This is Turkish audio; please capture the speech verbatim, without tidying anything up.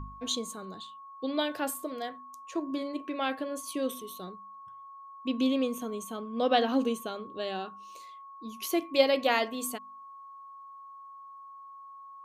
insanlar. Bundan kastım ne? Çok bilindik bir markanın C E O'suysan, bir bilim insanıysan, Nobel aldıysan veya yüksek bir yere geldiysen